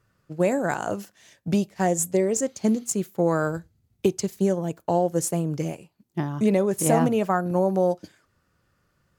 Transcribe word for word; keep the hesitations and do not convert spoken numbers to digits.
aware of, because there is a tendency for it to feel like all the same day. Yeah. You know, with so yeah. many of our normal